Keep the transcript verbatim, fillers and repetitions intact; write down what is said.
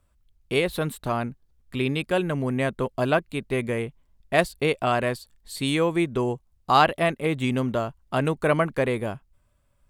ਇਹ ਸੰਸਥਾਨ ਕਲੀਨਿਕਲ ਨਮੂਨਿਆਂ ਤੋਂ ਅਲੱਗ ਕੀਤੇ ਗਏ ਐੱਸਏਆਰਐੱਸ ਸੀਓਵੀ ਦੋ ਆਰਐੱਨਏ ਜੀਨੋਮ ਦਾ ਅਨੁਕ੍ਰਮਣ ਕਰੇਗਾ।